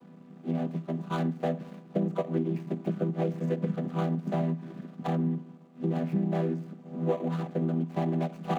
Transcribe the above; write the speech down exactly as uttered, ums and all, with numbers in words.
you know, different times. So things got released at different places at different times. So, um, you know, who knows what will happen when we turn the next track.